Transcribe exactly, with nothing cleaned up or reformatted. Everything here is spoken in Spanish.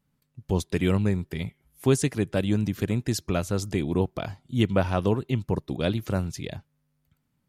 Posteriormente, fue secretario en diferentes plazas de Europa y embajador en Portugal y Francia.